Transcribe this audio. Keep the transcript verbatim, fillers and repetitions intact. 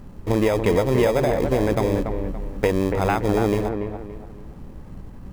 คนเดียวเก็บไว้คนเดียวก็ได้ไม่ต้องเป็นภาระคนนู้นนี้